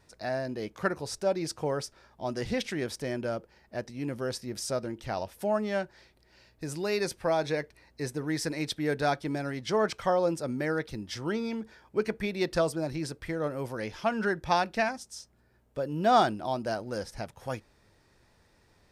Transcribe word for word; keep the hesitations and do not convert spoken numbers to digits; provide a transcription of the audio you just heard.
and a critical studies course on the history of stand-up at the University of Southern California. His latest project is the recent H B O documentary George Carlin's American Dream. Wikipedia tells me that he's appeared on over a hundred podcasts, but none on that list have quite